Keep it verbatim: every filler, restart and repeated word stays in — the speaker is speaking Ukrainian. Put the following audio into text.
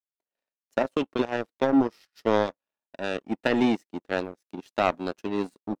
Ця суть полягає в тому, що е, італійський тренерський штаб на чолі з